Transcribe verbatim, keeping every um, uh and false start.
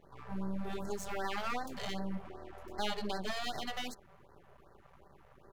move this around and add another animation.